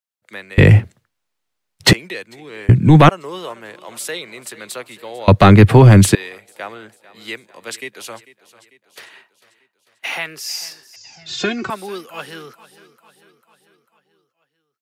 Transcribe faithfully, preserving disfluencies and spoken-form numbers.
man øh, tænkte, at nu, øh, nu var der noget om, øh, om sagen, indtil man så gik over og bankede på hans øh, gamle hjem. Og hvad skete der så? Hans søn kom ud og hed